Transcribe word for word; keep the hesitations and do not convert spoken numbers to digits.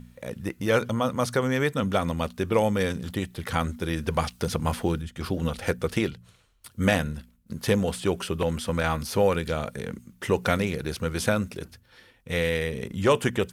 Det, ja, man, man ska vara medveten ibland om att det är bra med lite ytterkanter i debatten så att man får diskussioner att hetta till. Men sen måste ju också de som är ansvariga eh, plocka ner det som är väsentligt. Eh, jag tycker att